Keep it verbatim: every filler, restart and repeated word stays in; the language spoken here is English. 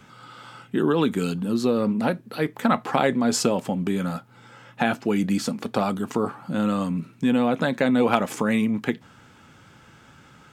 You're really good. It was, um, I, I kind of pride myself on being a halfway decent photographer. And, um, you know, I think I know how to frame pic-